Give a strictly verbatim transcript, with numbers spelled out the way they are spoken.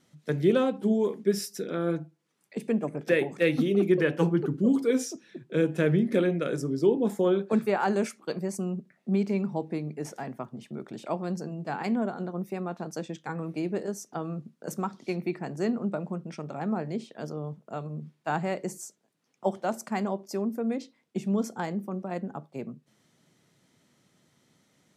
Daniela, du bist äh, ich bin doppelt der, derjenige, der doppelt gebucht ist. Äh, Terminkalender ist sowieso immer voll. Und wir alle sp- wissen, Meeting-Hopping ist einfach nicht möglich. Auch wenn es in der einen oder anderen Firma tatsächlich gang und gäbe ist. Ähm, es macht irgendwie keinen Sinn und beim Kunden schon dreimal nicht. Also ähm, daher ist auch das keine Option für mich. Ich muss einen von beiden abgeben.